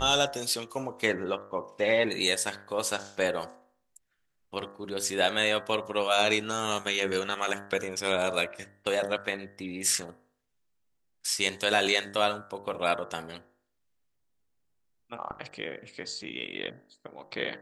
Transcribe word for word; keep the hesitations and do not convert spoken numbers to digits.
llamaba la atención como que los cócteles y esas cosas, pero por curiosidad me dio por probar y no, me llevé una mala experiencia, la verdad que estoy arrepentidísimo. Siento el aliento algo un poco raro también. No, es que, es que sí, es como que